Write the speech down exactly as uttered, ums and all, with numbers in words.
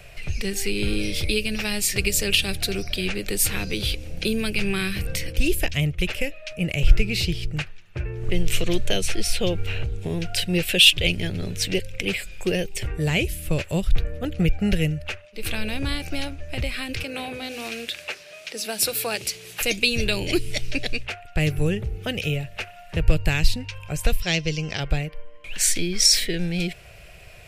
Dass ich irgendwas der Gesellschaft zurückgebe, das habe ich immer gemacht. Tiefe Einblicke in echte Geschichten. Ich bin froh, dass ich es habe und wir verstehen uns wirklich gut. Live vor Ort und mittendrin. Die Frau Neumann hat mir bei der Hand genommen und das war sofort Verbindung. Bei Wohl on Air. Reportagen aus der Freiwilligenarbeit. Sie ist für mich